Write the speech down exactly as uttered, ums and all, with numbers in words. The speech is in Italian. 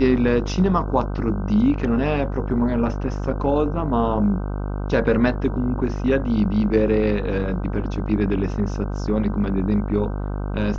il cinema quattro D, che non è proprio magari la stessa cosa, ma cioè, permette comunque sia di vivere, eh, di percepire delle sensazioni, come ad esempio eh,